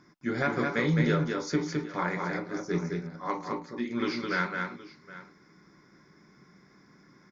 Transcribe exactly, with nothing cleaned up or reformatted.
You have a major for simplifying everything on the Englishman.